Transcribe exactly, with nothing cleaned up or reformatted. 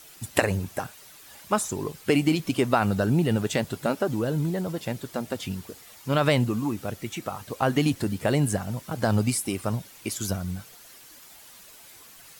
i trenta, ma solo per i delitti che vanno dal millenovecentottantadue al millenovecentottantacinque, non avendo lui partecipato al delitto di Calenzano a danno di Stefano e Susanna.